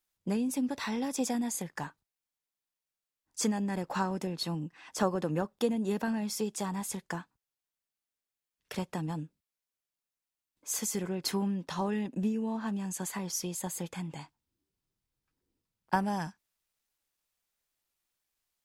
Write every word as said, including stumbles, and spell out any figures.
내 인생도 달라지지 않았을까? 지난날의 과오들 중 적어도 몇 개는 예방할 수 있지 않았을까? 그랬다면 스스로를 좀 덜 미워하면서 살 수 있었을 텐데. 아마